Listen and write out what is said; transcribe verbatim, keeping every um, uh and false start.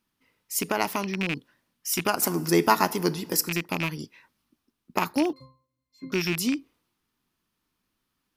C'est pas la fin du monde. C'est pas, ça, vous n'avez pas raté votre vie parce que vous n'êtes pas marié. Par contre, ce que je dis,